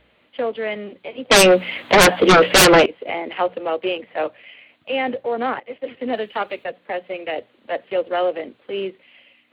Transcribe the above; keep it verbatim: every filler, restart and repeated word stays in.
children, anything that has to do with families and health and well-being. So, and or not, if there's another topic that's pressing that, that feels relevant, please